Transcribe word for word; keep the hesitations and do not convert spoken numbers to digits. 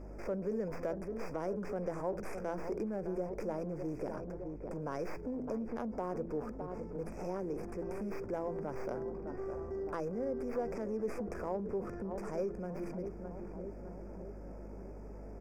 Von Wilhelmsstadt zweigen von der Hauptstraße immer wieder kleine Wege ab. Die meisten enden an Badebuchten mit herrlich türkisblauem Wasser. Eine dieser karibischen Traumbuchten teilt man sich mit